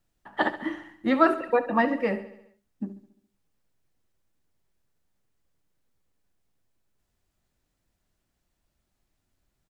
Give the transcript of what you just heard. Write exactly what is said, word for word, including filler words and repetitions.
E você gosta mais de quê?